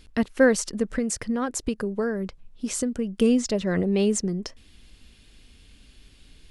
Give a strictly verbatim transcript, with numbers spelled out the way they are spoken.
At first, the prince could not speak a word. He simply gazed at her in amazement.